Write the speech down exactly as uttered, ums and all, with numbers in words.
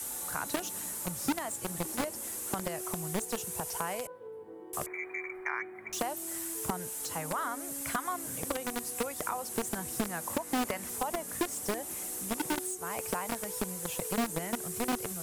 demokratisch und China ist eben regiert von der Kommunistischen Partei. Chef von Taiwan kann man übrigens durchaus bis nach China gucken, denn vor der Küste liegen zwei kleinere chinesische Inseln und die sind eben